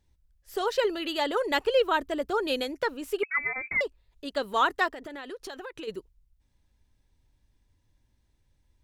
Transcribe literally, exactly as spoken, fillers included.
Social మీడియాలో నకిలీ వార్తలతో నేనెంత విసిగి ఇక వార్తా కథనాలు చదవట్లేదు.